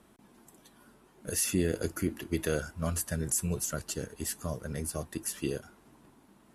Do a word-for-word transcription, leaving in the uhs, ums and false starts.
A sphere equipped with a non-standard smooth structure is called an exotic sphere.